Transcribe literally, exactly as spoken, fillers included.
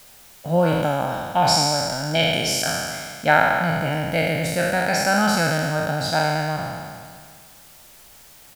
hoitoasioita netissä. Ja tietysti pelkästään asioiden hoitamisväline,